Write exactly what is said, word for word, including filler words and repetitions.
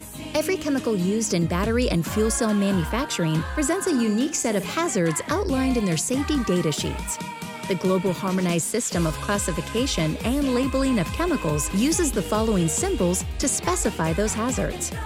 Every chemical used in battery and fuel cell manufacturing presents a unique set of hazards outlined in their safety data sheets. The Global Harmonized System of Classification and Labeling of Chemicals uses the following symbols to specify those hazards.